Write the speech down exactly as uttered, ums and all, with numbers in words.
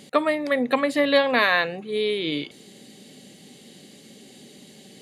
ก็ไม่ มันก็ไม่ใช่เรื่องนั้นพี่